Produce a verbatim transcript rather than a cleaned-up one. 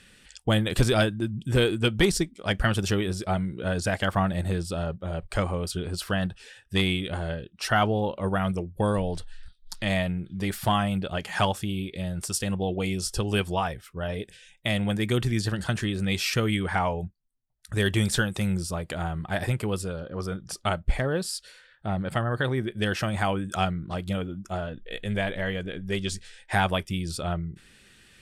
when because uh, the, the the basic like premise of the show is um uh, Zac Efron and his uh, uh co-host, his friend, they uh travel around the world and they find like healthy and sustainable ways to live life, right? And when they go to these different countries and they show you how they're doing certain things, like um I, I think it was a it was a uh, Paris. Um, if I remember correctly, they're showing how, um, like, you know, uh, in that area, they just have like these, um,